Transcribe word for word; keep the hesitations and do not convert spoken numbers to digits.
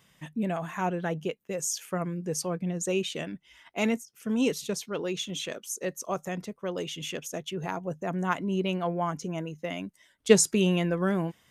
you know, how did I get this from this organization? And it's for me, it's just relationships. It's authentic relationships that you have with them, not needing or wanting anything, just being in the room.